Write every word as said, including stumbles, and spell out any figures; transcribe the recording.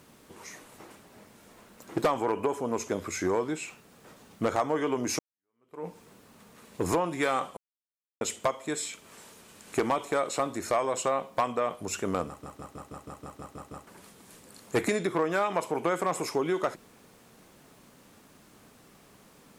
Ήταν βροντόφωνος και ενθουσιώδης, με χαμόγελο μισό χιλιόμετρο, δόντια πάπιες και μάτια σαν τη θάλασσα, πάντα μουσκεμένα. Εκείνη τη χρονιά μας πρωτοέφεραν στο σχολείο καθ...